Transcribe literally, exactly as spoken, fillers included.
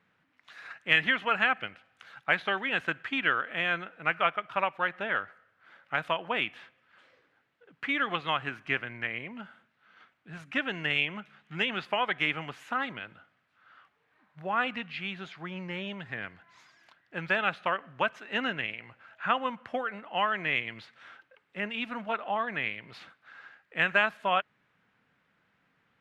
And here's what happened. I started reading. I said, Peter, and, and I got, got caught up right there. I thought, wait, Peter was not his given name. His given name, the name his father gave him was Simon. Why did Jesus rename him? And then I start, what's in a name? How important are names? And even what are names? And that thought